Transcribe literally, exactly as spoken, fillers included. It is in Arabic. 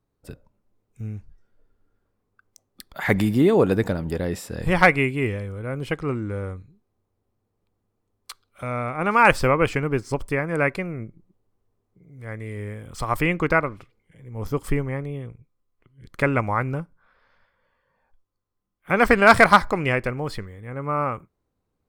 حقيقية ولا ده كلام جرايس؟ هي حقيقية أيوة، لأنه شكل ال آه أنا ما أعرف سببها شنو بالضبط يعني، لكن يعني صحفيين كتار يعني موثوق فيهم يعني يتكلموا عنه. أنا في الآخر ححكم نهاية الموسم يعني، أنا ما